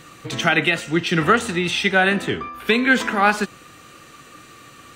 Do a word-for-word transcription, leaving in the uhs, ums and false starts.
to try to guess which universities she got into. Fingers crossed